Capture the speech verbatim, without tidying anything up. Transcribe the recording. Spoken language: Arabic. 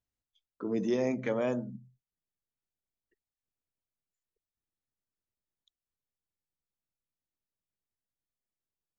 كوميديان كمان.